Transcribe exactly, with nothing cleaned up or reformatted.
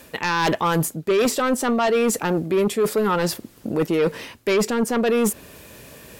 ad on based on somebody's, I'm being truthfully honest with you, based on somebody's